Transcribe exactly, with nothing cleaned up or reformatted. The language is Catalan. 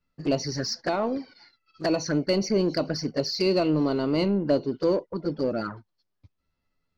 si s'escau, de la sentència d'incapacitació i del nomenament de tutor o tutora.